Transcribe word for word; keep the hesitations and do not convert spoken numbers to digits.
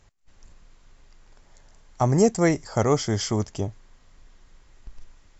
а мне твои хорошие шутки